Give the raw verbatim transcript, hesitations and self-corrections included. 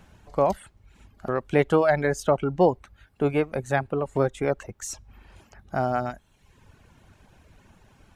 of Plato and Aristotle both to give example of virtue ethics. Uh,